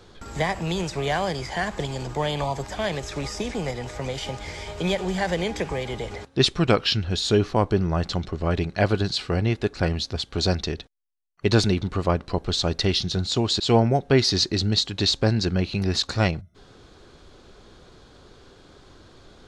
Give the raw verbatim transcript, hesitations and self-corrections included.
That means reality is happening in the brain all the time. It's receiving that information, and yet we haven't integrated it. This production has so far been light on providing evidence for any of the claims thus presented. It doesn't even provide proper citations and sources, so on what basis is Mister Dispenza making this claim?